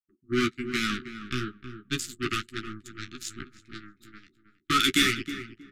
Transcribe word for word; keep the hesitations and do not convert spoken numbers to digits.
working out, oh, this is what I've been able to make this with. But again,